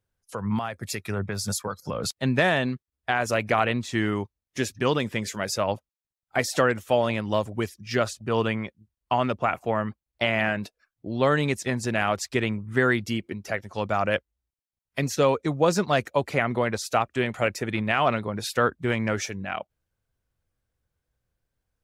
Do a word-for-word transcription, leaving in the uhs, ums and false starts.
for my particular business workflows. And then as I got into just building things for myself, I started falling in love with just building on the platform and learning its ins and outs, getting very deep and technical about it. And so it wasn't like, okay, I'm going to stop doing productivity now and I'm going to start doing Notion now.